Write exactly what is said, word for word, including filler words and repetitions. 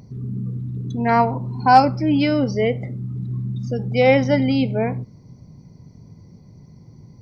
Now, how to use it? So there's a lever